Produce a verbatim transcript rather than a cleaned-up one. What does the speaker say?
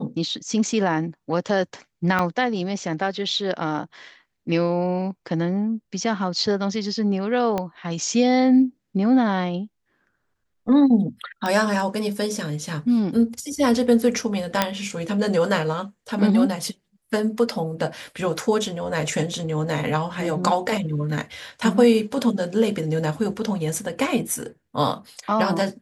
你是新西兰，我的脑袋里面想到就是呃牛，可能比较好吃的东西就是牛肉、海鲜、牛奶。嗯，好呀好呀，我跟你分享一下。嗯嗯，新西兰这边最出名的当然是属于他们的牛奶了。他们嗯哼牛奶其实分不同的，比如有脱脂牛奶、全脂牛奶，然后还嗯哼有高钙牛奶。它嗯哼会不同的类别的牛奶会有不同颜色的盖子，嗯，然后哦，它